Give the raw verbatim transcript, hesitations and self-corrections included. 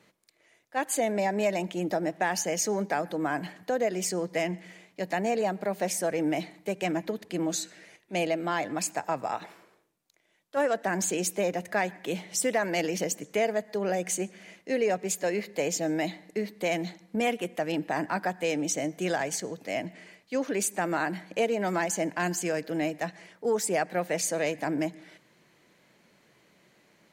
Katseemme ja mielenkiintomme pääsee suuntautumaan todellisuuteen, jota neljän professorimme tekemä tutkimus meille maailmasta avaa. Toivotan siis teidät kaikki sydämellisesti tervetulleiksi yliopistoyhteisömme yhteen merkittävimpään akateemiseen tilaisuuteen juhlistamaan erinomaisen ansioituneita uusia professoreitamme